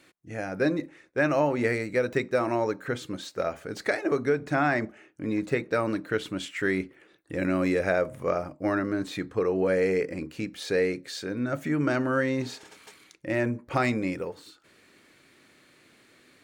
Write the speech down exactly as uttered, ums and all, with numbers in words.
Yeah, then, then oh, yeah, you got to take down all the Christmas stuff. It's kind of a good time when you take down the Christmas tree. You know, you have uh, ornaments you put away and keepsakes and a few memories and pine needles.